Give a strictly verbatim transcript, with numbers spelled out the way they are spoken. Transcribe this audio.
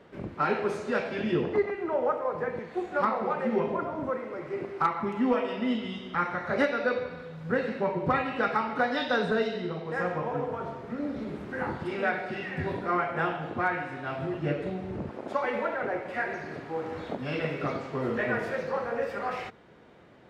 Aliposikia kilio, hakujua ni nini, akakanyaga breki kwa kupanika, akamkanyaga zaidi na kwa sababu kila kitu kawa damu pale zinavuja tu. So I went and I carried this body. Then I said, brother, let's rush.